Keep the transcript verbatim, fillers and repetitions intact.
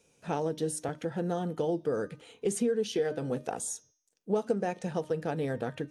Oncologist Doctor Hanan Goldberg is here to share them with us. Welcome back to HealthLink on Air, Doctor